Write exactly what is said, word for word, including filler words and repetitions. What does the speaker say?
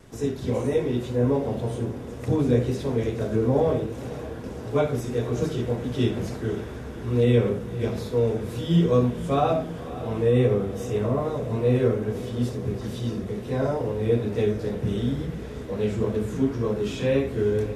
C'est qui on est, mais finalement, quand on se pose la question véritablement, on voit que c'est quelque chose qui est compliqué, parce qu'on est euh, garçon ou fille, homme ou femme, on est euh, lycéen, on est euh, le fils, le petit-fils de quelqu'un, on est de tel ou tel pays, on est joueur de foot, joueur d'échecs, euh,